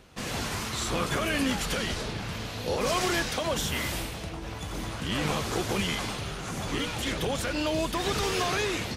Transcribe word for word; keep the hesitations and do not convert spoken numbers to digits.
裂かれ肉体、荒ぶれ魂、今ここに一騎当選の男となれ。